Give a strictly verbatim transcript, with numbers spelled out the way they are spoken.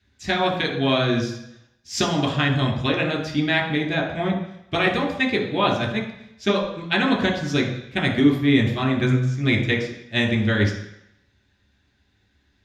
tell if it was someone behind home plate. I know T-Mac made that point, but I don't think it was. I think so. I know McCutchen's like kind of goofy and funny. Doesn't seem like it takes anything very